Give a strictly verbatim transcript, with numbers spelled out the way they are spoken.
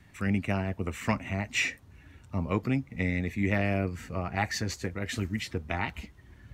for any kayak with a front hatch um, opening. And if you have uh, access to actually reach the back